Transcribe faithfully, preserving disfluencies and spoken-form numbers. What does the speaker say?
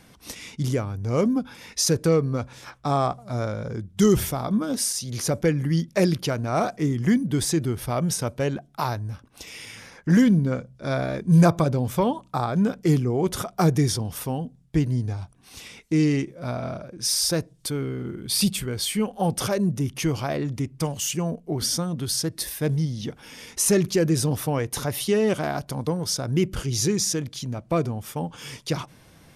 Il y a un homme, cet homme a euh, deux femmes, il s'appelle lui Elkana, et l'une de ces deux femmes s'appelle Anne. L'une euh, n'a pas d'enfants, Anne, et l'autre a des enfants, Pénina. Et euh, cette euh, situation entraîne des querelles, des tensions au sein de cette famille. Celle qui a des enfants est très fière et a tendance à mépriser celle qui n'a pas d'enfants, car